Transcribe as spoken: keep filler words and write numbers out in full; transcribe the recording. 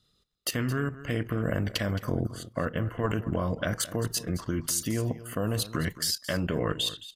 Timber, paper, and chemicals are imported while exports include steel, furnace bricks, and doors.